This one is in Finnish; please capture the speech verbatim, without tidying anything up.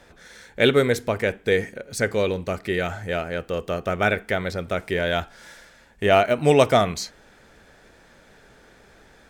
elpymispaketti sekoilun takia ja, ja tota, tai värkkäämisen takia ja, ja, ja mulla kans.